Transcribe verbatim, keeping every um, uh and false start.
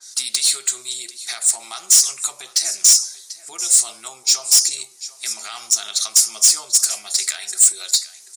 Die Dichotomie Performance und Kompetenz wurde von Noam Chomsky im Rahmen seiner Transformationsgrammatik eingeführt.